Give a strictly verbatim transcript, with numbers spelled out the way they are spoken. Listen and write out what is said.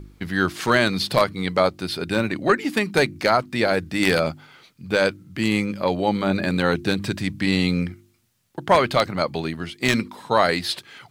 of your friends talking about this identity. Where do you think they got the idea that being a woman and their identity being, we're probably talking about believers in Christ,